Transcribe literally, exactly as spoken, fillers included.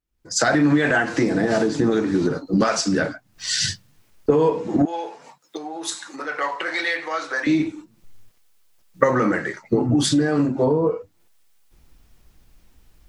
सारी मम्मियां डांटती है ना यार, इसलिए मगर यूज रहा तुम बात समझा। तो वो तो उस मतलब डॉक्टर के लिए इट वाज वेरी प्रॉब्लमेटिक। तो उसने उनको